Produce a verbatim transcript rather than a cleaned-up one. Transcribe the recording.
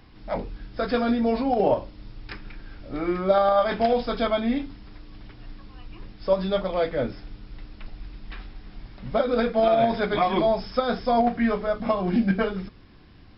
Ah oui. Satya Mani, bonjour. La réponse, Satya Mani? cent dix-neuf virgule quatre-vingt-quinze. Bonne réponse, ah ouais, effectivement. Bravo. cinq cents roupies offertes par Winners.